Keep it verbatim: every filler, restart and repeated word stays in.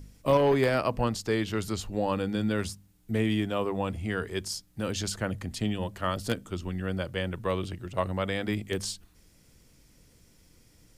Oh yeah, up on stage there's this one, and then there's maybe another one here. It's no, it's just kind of continual and constant, because when you're in that band of brothers like you're talking about, Andy, it's